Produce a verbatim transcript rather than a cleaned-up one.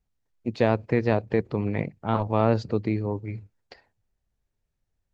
जाते जाते तुमने आवाज तो दी होगी।